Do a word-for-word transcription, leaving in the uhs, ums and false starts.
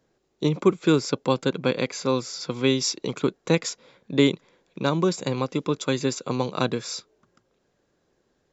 input fields supported by Excel's surveys include text date numbers and multiple choices among others